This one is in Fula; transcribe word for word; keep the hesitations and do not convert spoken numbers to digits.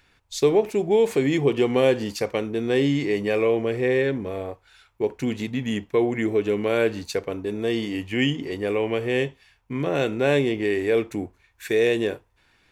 so waktu fawi hojomaji capanɗe nayi e nyalawma he ma waktuji ɗiɗi pawɗi hojomaji capanɗe nayi e joyi e nyalawma he ma nangege yaltu feeña